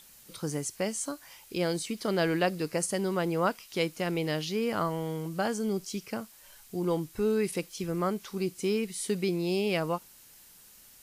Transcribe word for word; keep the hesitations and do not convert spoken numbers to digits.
d'autres espèces. Et ensuite, on a le lac de Castelnau-Magnoac qui a été aménagé en base nautique où l'on peut effectivement tout l'été se baigner et avoir